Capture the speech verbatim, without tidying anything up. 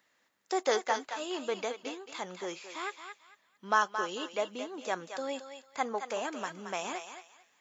Tôi tự cảm thấy mình đã biến thành người khác. Ma quỷ đã biến dầm tôi thành một kẻ mạnh mẽ.